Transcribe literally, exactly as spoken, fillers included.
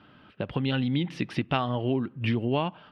La première limite, c'est que ce n'est pas un rôle du roi